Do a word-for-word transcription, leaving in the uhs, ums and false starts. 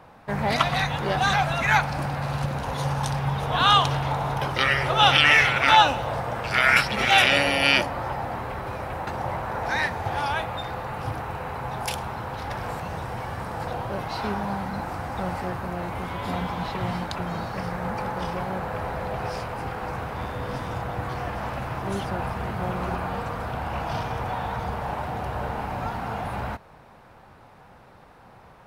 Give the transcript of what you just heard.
Okay. Yeah. Get up! Come on! Come on! But she won was like away for the times and she wanted to do nothing to the ball. Lose up to the ball.